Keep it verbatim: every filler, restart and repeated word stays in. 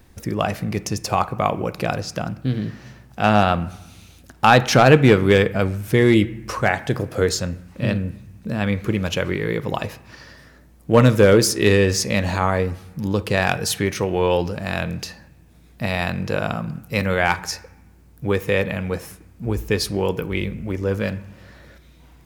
through life and get to talk about what God has done. Mm-hmm. Um, I try to be a, re- a very practical person mm-hmm. in, I mean, pretty much every area of life. One of those is in how I look at the spiritual world and and um, interact with it and with with this world that we we live in.